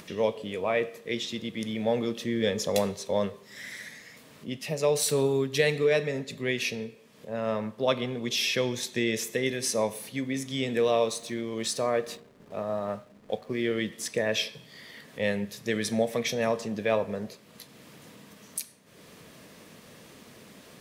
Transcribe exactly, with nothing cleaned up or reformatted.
Rocky Lite, H T T P D, Mongo two, and so on and so on. It has also Django admin integration um, plugin, which shows the status of U W I S G and allows to restart uh, or clear its cache. And there is more functionality in development.